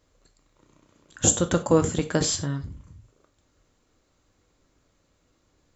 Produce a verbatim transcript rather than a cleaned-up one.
что такое фрикасе